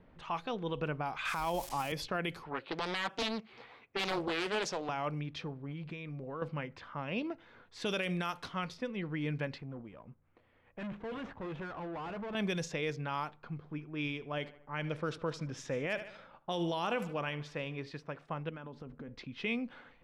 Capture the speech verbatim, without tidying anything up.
talk a little bit about how I started curriculum mapping in a way that has allowed me to regain more of my time so that I'm not constantly reinventing the wheel. And full disclosure, a lot of what I'm going to say is not completely like I'm the first person to say it. A lot of what I'm saying is just like fundamentals of good teaching.